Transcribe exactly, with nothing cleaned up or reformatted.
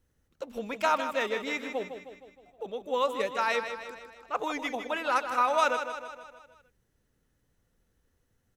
แต่ผมไม่กล้าปฏิเสธไงพี่คือผมผมก็กลัวเขาเสียใจถ้าพูดจริงๆผมไม่ได้รักเขาอะ